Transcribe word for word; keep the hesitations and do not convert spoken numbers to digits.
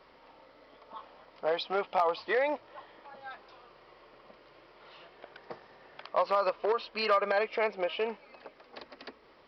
Very smooth power steering. Also has a four-speed automatic transmission.